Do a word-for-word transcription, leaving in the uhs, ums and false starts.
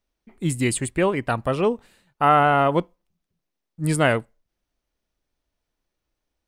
и здесь успел, и там пожил. А вот, не знаю,